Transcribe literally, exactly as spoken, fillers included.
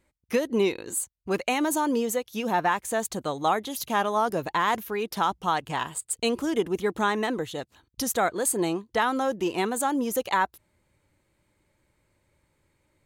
Good news! With Amazon Music, you have access to the largest catalog of ad-free top podcasts included with your Prime membership. To start listening, download the Amazon Music app.